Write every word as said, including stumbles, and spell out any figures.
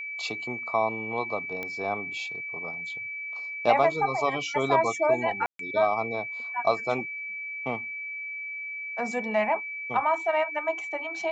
çekim kanununa da benzeyen bir şey bu bence. Ya evet, bence nazara yani şöyle bakılmamalı. Şöyle... Ya hani zaten... Hı. Özür dilerim. Hı. Ama aslında benim demek istediğim şey